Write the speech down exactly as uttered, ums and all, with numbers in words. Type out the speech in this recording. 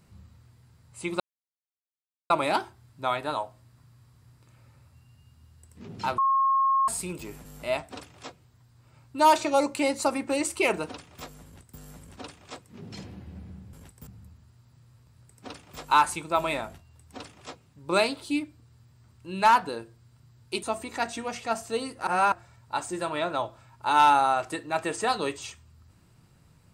cinco da manhã? Não, ainda não. Agora Cindy. É. Não, acho que agora o Kennedy só vem pela esquerda. Ah, cinco da manhã. Blank. Nada. Ele só fica ativo acho que às três. Ah, às seis da manhã não. Ah, na terceira noite.